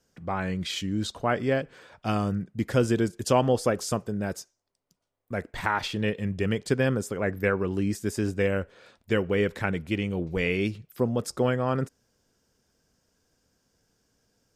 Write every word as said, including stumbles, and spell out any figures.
buying shoes quite yet, um, because it is, it's almost like something that's like passionate, endemic to them. It's like, like their release. This is their, their way of kind of getting away from what's going on.